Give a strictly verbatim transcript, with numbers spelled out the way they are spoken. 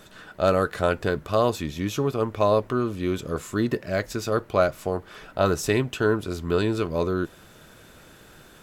on our content policies. Users with unpopular views are free to access our platform on the same terms as millions of other